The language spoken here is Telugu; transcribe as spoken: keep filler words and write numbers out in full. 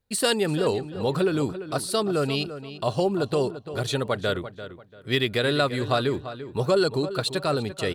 ఈశాన్యంలో, మొఘలులు అస్సాంలోని అహోమ్లతో ఘర్షణ పడ్డారు, వీరి గెరిల్లా వ్యూహాలు మొఘల్లకు కష్టకాలమిచ్చాయి.